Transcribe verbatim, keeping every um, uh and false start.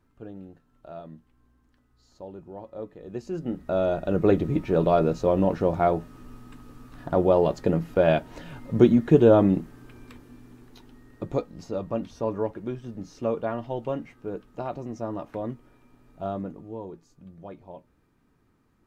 putting um, solid rock. Okay, this isn't uh, an ablative heat shield either, so I'm not sure how how well that's going to fare. But you could um, put a bunch of solid rocket boosters and slow it down a whole bunch, but that doesn't sound that fun. Um, and whoa, it's white hot.